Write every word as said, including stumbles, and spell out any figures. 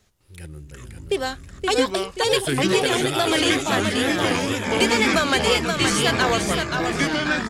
Ganun ba yun? Diba? Ayun, tayo nagmamali. Hindi tayo nagmamali. Hindi tayo nagmamali. This is not our fault.